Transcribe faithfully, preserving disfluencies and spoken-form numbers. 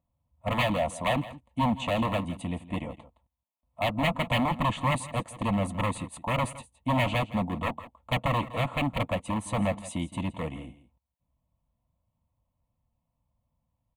Рвали асфальт и мчали водителя вперед. Однако тому пришлось экстренно сбросить скорость и нажать на гудок, который эхом прокатился над всей территорией.